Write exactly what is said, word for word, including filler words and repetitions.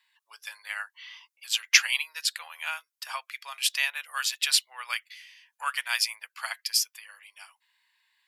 within there. Is there training that's going on to help people understand it, or is it just more like organizing the practice that they already know?